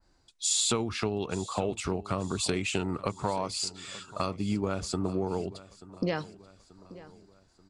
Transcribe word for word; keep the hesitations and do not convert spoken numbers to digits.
social and cultural conversation across uh, the U S and the world. Yeah. Yeah.